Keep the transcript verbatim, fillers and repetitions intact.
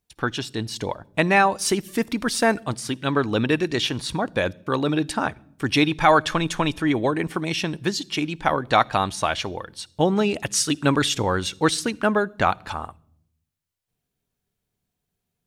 Purchased in store. And now save fifty percent on Sleep Number limited edition smart bed for a limited time. For J D Power twenty twenty-three award information, visit j d power dot com slash awards. Only at Sleep Number stores or sleep number dot com.